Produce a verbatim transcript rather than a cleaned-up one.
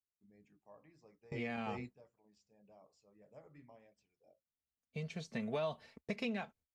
the major parties. Like they, yeah. they definitely stand out. So yeah, that would be my answer to that. Interesting. Well, picking up